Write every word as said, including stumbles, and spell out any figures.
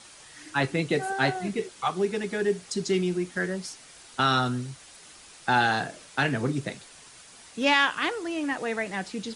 I think it's I think it's probably going to go to, to Jamie Lee Curtis. Um, uh, I don't know. What do you think? Yeah, I'm leaning that way right now too, just